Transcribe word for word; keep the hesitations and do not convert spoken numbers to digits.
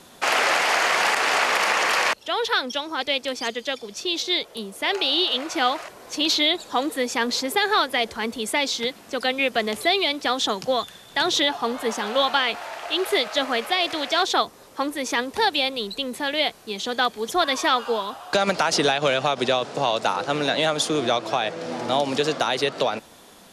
中场中华队就挟着这股气势，以三比一赢球。其实洪子祥十三号在团体赛时就跟日本的森原交手过，当时洪子祥落败，因此这回再度交手。 洪子祥特别拟定策略，也收到不错的效果。跟他们打起来回的话比较不好打，他们俩因为他们速度比较快，然后我们就是打一些短。